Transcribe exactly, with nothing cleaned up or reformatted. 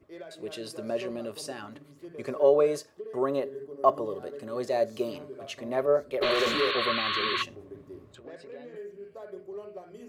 which is the measurement of sound, you can always bring it up a little bit. You can always add gain, but you can never get rid of over modulation. So once again,